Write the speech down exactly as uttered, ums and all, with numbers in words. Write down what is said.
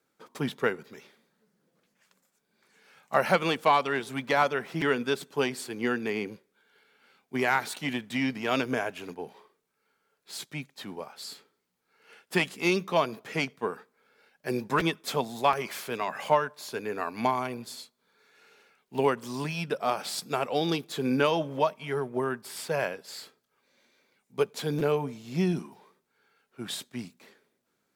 Please pray with me. Our Heavenly Father, as we gather here in this place in your name, we ask you to do the unimaginable. Speak to us. Take ink on paper and bring it to life in our hearts and in our minds. Lord, lead us not only to know what your word says, but to know you who speak.